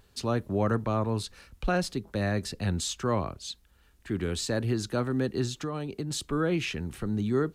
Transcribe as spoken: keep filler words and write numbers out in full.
like water bottles, plastic bags, and straws. Trudeau said his government is drawing inspiration from the European